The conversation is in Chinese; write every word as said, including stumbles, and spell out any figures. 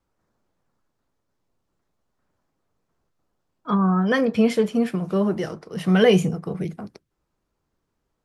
嗯，那你平时听什么歌会比较多？什么类型的歌会比较多？